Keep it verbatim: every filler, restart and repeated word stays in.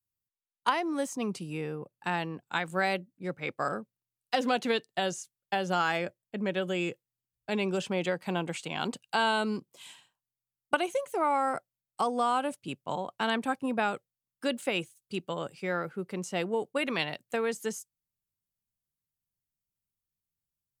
I'm listening to you, and I've read your paper, as much of it as as I, admittedly, an English major, can understand. Um, but I think there are a lot of people, and I'm talking about good faith people here, who can say, well, wait a minute, there was this